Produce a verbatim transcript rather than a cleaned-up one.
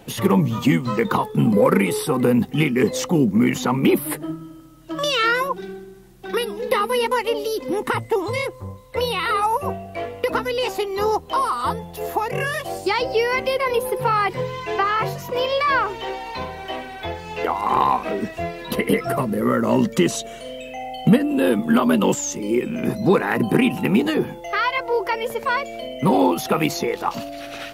Husker om julekatten Morris og den lille skogmusa Miff? Miau. Men da var jeg bare en liten kattunge. Miau. Du kan vel lese noe annet for oss? Jeg gjør det da, nissefar. Vær så snill da. Ja, det kan jeg vel alltids. Men uh, la meg nå se. Hvor er brillene mine? Her er boka, nissefar. Nå skal vi se da.